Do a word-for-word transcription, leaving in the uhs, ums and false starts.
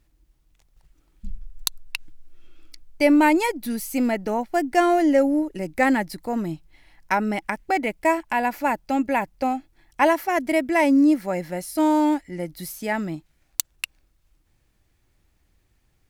Tema nye du si me dɔwɔƒe gãwo le wu le Ghana dukɔ me. Ame akpe ɖeka alafa atɔ̃ blaatɔ̃, alafa adre blaenyi vɔ eve sɔŋ le du sia me.